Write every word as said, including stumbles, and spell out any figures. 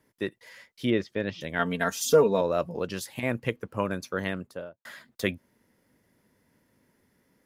that he is finishing, I mean, are so low level. It just handpicked opponents for him to to